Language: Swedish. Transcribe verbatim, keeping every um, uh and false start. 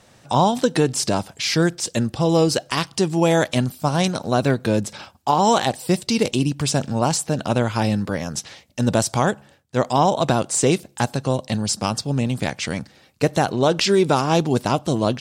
All the good stuff, shirts and polos, activewear and fine leather goods, all at fifty to eighty percent less than other high-end brands. And the best part? They're all about safe, ethical and responsible manufacturing. Get that luxury vibe without the luxury